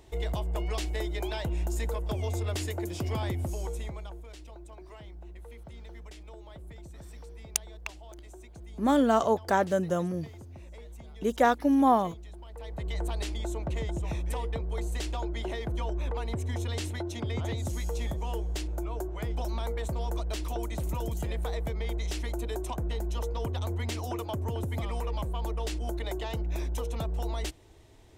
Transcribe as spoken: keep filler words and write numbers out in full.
Get off the block day and night. Sick of the hustle, I'm sick of the strive. fourteen when I first jumped on grime. In fifteen, everybody know my face. At sixteen, I had the hardest sixteen. Man la oka dandamu. Lika kumo. To get time to need some case. Tell them boys sit down, behave, yo. My name's Crucial, ain't switching lanes, ain't switching roads. No way. But man, best know I got the coldest flows. And if I ever made it straight to the top, then just know that I'm bringing all of my bros, bringing all of my family. Don't walk in a gang. Just trying to put my